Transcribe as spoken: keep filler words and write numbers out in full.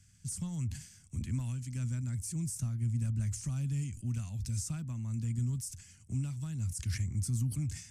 Frauen. Und immer häufiger werden Aktionstage wie der Black Friday oder auch der Cyber Monday genutzt, um nach Weihnachtsgeschenken zu suchen.